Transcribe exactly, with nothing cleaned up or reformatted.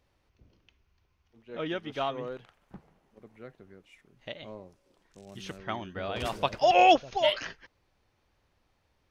Objective oh, yep, you got me. What objective you got destroyed? Hey. Oh, the one you should prone, bro. I got fucking. Oh, fuck!